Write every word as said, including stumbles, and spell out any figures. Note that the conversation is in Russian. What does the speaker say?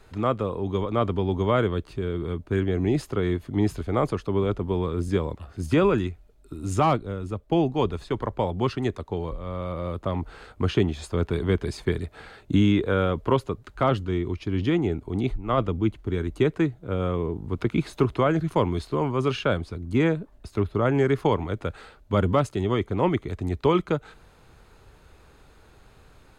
Надо, угов... Надо было уговаривать премьер-министра и министра финансов, чтобы это было сделано. Сделали. За, за полгода все пропало. Больше нет такого там мошенничества в этой, в этой сфере. И э, просто каждое учреждение, у них надо быть приоритеты э, вот таких структуральных реформ. Мы снова возвращаемся. Где структуральные реформы? Это борьба с теневой экономикой. Это не только